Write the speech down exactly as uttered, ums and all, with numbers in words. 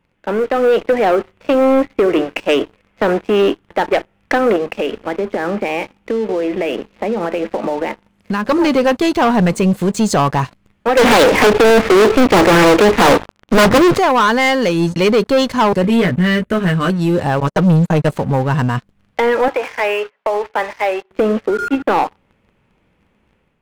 咁當然亦都係有青少年期，甚至踏入更年期或者長者都會嚟使用我哋嘅服務嘅。嗱，咁你哋嘅機構係咪政府資助㗎？我哋係係政府資助嘅機構。嗱，咁即係話咧，嚟你哋機構嗰啲人咧，都係可以誒獲得免費嘅服務㗎，係嘛？誒、呃，我哋係部分係政府資助。